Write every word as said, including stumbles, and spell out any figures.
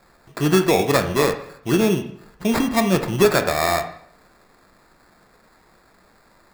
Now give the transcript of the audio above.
그들도 억울한 게 우리는 통신판매 중개자다.